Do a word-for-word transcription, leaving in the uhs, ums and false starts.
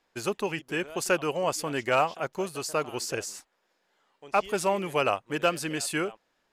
Les autorités procéderont à son égard à cause de sa grossesse. À présent, nous voilà, mesdames et messieurs,